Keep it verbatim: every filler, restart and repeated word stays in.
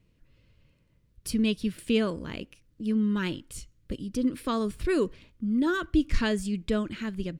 to make you feel like you might, but you didn't follow through, not because you don't have the